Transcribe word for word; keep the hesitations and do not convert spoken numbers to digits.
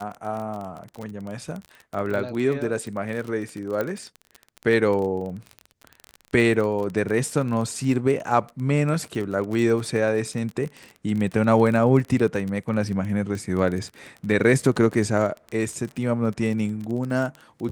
a ¿cómo se llama esa? A Black, Black Widow, Widow de las imágenes residuales, pero pero de resto no sirve a menos que Black Widow sea decente y meta una buena ulti y lo timee con las imágenes residuales. De resto creo que esa, este team up no tiene ninguna